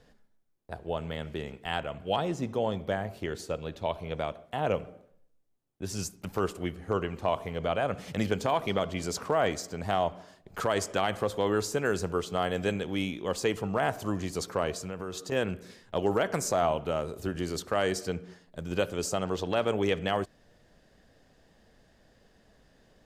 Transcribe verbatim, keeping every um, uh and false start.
That one man being Adam. Why is he going back here suddenly talking about Adam? This is the first we've heard him talking about Adam. And he's been talking about Jesus Christ and how Christ died for us while we were sinners in verse nine, and then we are saved from wrath through Jesus Christ. And in verse ten, uh, we're reconciled uh, through Jesus Christ and, and the death of his Son. In verse eleven, we have now